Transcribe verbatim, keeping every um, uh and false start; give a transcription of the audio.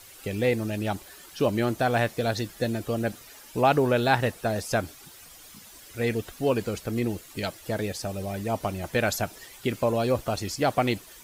Leinonen, ja Suomi on tällä hetkellä sitten tuonne ladulle lähdettäessä reilut puolitoista minuuttia kärjessä olevaa Japania perässä. Kilpailua johtaa siis Japani